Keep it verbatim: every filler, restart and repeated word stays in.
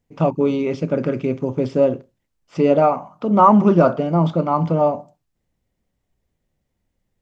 था कोई ऐसे कर करके प्रोफेसर सेरा। तो नाम भूल जाते हैं ना, उसका नाम थोड़ा।